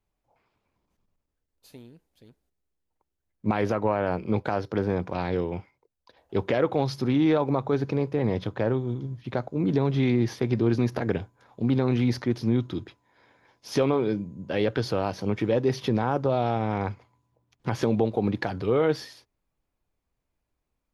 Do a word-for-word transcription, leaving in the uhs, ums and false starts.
Sim, sim. Mas agora, no caso, por exemplo, ah, eu, eu quero construir alguma coisa aqui na internet. Eu quero ficar com um milhão de seguidores no Instagram, um milhão de inscritos no YouTube. Se eu não, daí a pessoa, ah, se eu não tiver destinado a, a ser um bom comunicador,